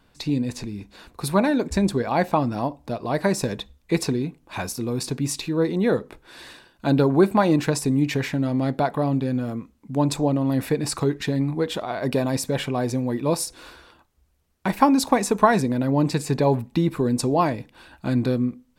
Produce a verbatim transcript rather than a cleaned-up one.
tea in Italy. Because when I looked into it, I found out that, like I said, Italy has the lowest obesity rate in Europe. And uh, with my interest in nutrition and my background in um, one-to-one online fitness coaching, which, I, again, I specialize in weight loss, I found this quite surprising, and I wanted to delve deeper into why. And um,